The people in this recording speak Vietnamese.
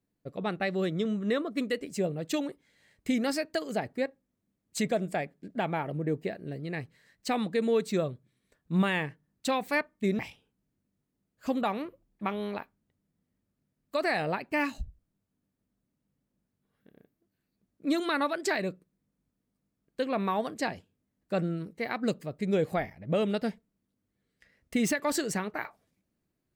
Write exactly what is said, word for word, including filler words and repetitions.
phải có bàn tay vô hình. Nhưng nếu mà kinh tế thị trường nói chung ấy, thì nó sẽ tự giải quyết. Chỉ cần phải đảm bảo được một điều kiện là như này. Trong một cái môi trường mà cho phép tín không đóng băng lại, có thể là lãi cao, nhưng mà nó vẫn chảy được, tức là máu vẫn chảy, cần cái áp lực và cái người khỏe để bơm nó thôi, thì sẽ có sự sáng tạo.